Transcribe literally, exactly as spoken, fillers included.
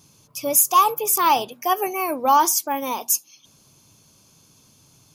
To stand beside Governor Ross Barnett.